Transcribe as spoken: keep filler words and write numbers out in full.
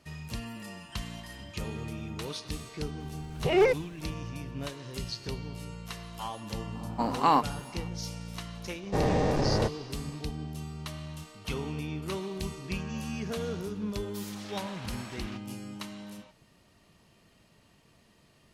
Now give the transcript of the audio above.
Joni was the girl who lived next door. I'm on I guess ten years or more. Joni wrote me her note one day.